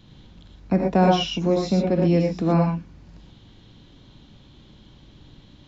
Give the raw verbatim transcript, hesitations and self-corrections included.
этаж восемь подъезд два.